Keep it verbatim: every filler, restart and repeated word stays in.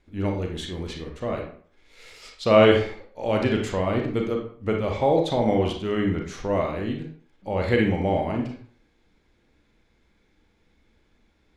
you're not leaving school unless you've got a trade. So I did a trade, but the, but the whole time I was doing the trade, I had in my mind,